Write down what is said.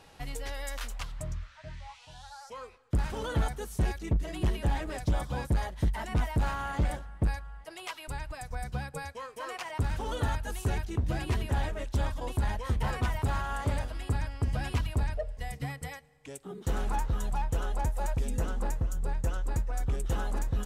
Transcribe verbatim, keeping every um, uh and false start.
I deserve you. Pull up the safety pin and direct your whole side at my fire. Let me have you work, work, work, work, work. Pull up the safety pin and direct your whole side at my fire. Let me have you work, dirt, dirt, dirt. I'm hot, hot, hot, fuck you.